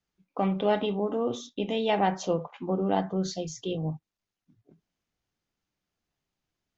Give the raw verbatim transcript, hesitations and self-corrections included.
Kontuari buruz ideia batzuk bururatu zaizkigu.